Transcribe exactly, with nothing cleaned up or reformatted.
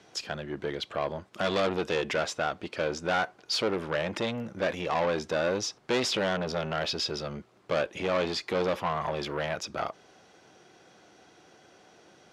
It's kind of your biggest problem. I love that they addressed that, because that sort of ranting that he always does, based around his own narcissism, but he always just goes off on all these rants about